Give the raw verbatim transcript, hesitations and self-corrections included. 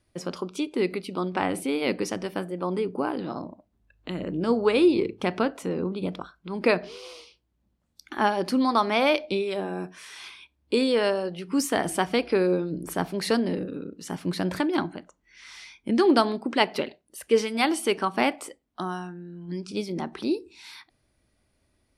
qu'elle soit trop petite, que tu bandes pas assez, que ça te fasse débander ou quoi, genre, euh, no way, capote euh, obligatoire. Donc, euh, euh, tout le monde en met, et... Euh, Et euh, du coup, ça, ça fait que ça fonctionne, euh, ça fonctionne très bien, en fait. Et donc, dans mon couple actuel, ce qui est génial, c'est qu'en fait, euh, on utilise une appli